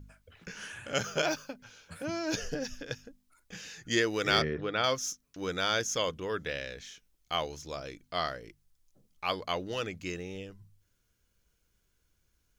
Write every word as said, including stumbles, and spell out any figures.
Yeah, when yeah. I when I was when I saw DoorDash, I was like, all right, I I want to get in,